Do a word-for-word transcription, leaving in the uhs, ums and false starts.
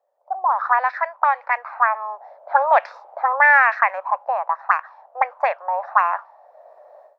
คุณหมอคะแล้วขั้นตอนการทำทั้งหมดทั้งหน้าค่ะในแพ็กเกจอะค่ะมันเจ็บไหมคะ